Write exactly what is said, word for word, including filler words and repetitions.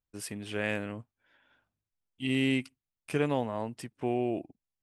assim do género. E querendo ou não, tipo.